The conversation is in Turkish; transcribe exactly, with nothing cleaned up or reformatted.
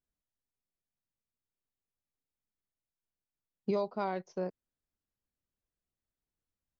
Yok artık.